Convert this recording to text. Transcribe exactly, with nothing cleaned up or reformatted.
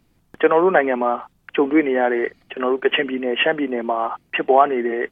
ကျွန်တော်တို့နိုင်ငံမှာကြုံတွေ့နေရတဲ့ကျွန်တော်တို့ကချင်ပြည်နယ်ရှမ်းပြည်နယ်မှာဖြစ်ပွားနေတဲ့